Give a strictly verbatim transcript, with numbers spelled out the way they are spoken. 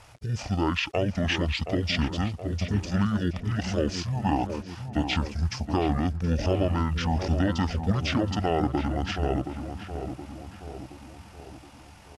ongewijs auto's langs de kant zetten om te controleren op illegaal vuurwerk. Dat zegt Ruud Verkuilen, programmamanager geweld tegen politieambtenaren bij de Nationale.